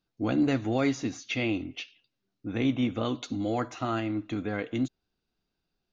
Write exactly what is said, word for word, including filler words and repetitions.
When their voices change, they devote more time to their instruments.